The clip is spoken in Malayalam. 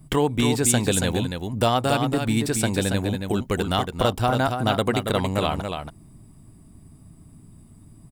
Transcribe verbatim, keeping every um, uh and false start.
ട്രോ ബീജസങ്കലനവും ദാതാവിന്റെ ബീജസങ്കലനവും ഉൾപ്പെടുന്ന പ്രധാന നടപടിക്രമങ്ങളാണ്.